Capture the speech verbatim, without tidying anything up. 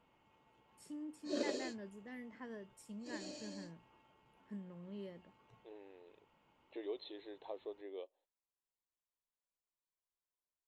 清清淡淡的字，但是他的情感是很很浓烈的。嗯，就尤其是他说这个